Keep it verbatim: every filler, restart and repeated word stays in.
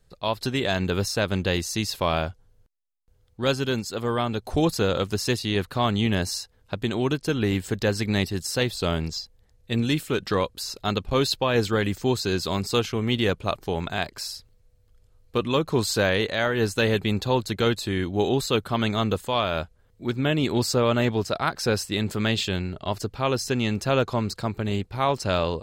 after the end of a seven-day ceasefire. Residents of around a quarter of the city of Khan Yunis have been ordered to leave for designated safe zones. In leaflet drops and a post by Israeli forces on social media platform X. But locals say areas they had been told to go to were also coming under fire, with many also unable to access the information after Palestinian telecoms company Paltel